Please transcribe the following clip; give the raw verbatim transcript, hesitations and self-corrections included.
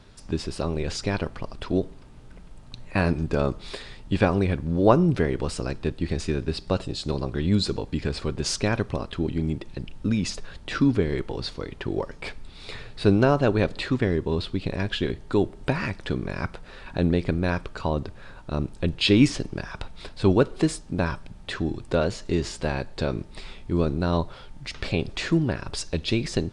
This is only a scatter plot tool. And uh, if I only had one variable selected, you can see that this button is no longer usable, because for the scatter plot tool, you need at least two variables for it to work. So now that we have two variables, we can actually go back to map and make a map called um, adjacent map. So what this map tool does is that um, you will now paint two maps adjacent